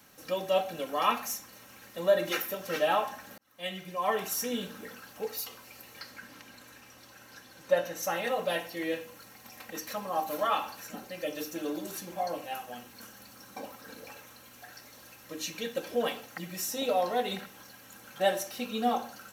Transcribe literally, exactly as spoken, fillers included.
build up in the rocks and let it get filtered out. And you can already see here, whoops, that the cyanobacteria is coming off the rocks. I think I just did a little too hard on that one. But you get the point. You can see already that it's kicking up